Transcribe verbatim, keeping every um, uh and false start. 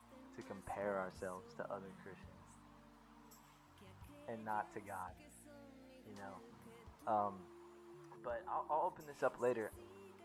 to compare ourselves to other Christians and not to God, you know. Um, but I'll, I'll open this up later.